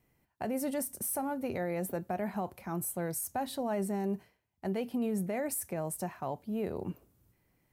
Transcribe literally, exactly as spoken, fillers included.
Uh, these are just some of the areas that BetterHelp counselors specialize in, and they can use their skills to help you.